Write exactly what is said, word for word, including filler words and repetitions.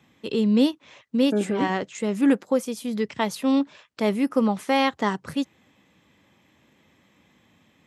aimé, mais Mmh tu mh. as tu as vu le processus de création, tu as vu comment faire, tu as appris